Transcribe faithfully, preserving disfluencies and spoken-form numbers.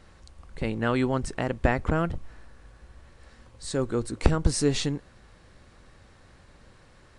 Okay, now you want to add a background. So go to composition,